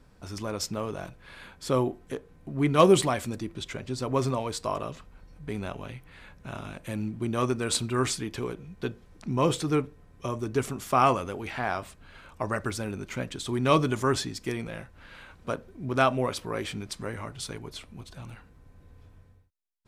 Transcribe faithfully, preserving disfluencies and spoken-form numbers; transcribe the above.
has let us know that. So it, we know there's life in the deepest trenches. That wasn't always thought of, being that way. Uh, and we know that there's some diversity to it. That most of the, of the different phyla that we have are represented in the trenches. So we know the diversity is getting there. But without more exploration, it's very hard to say what's, what's down there.